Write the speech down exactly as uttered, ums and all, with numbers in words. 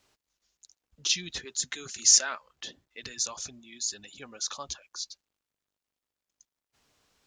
Due to its goofy sound, it is often used in a humorous context.